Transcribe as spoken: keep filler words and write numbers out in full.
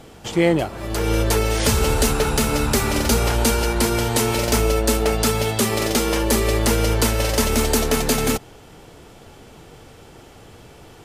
Štijenja.